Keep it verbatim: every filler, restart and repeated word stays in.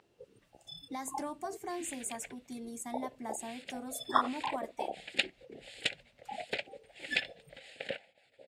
Las tropas francesas utilizan la Plaza de Toros como cuartel.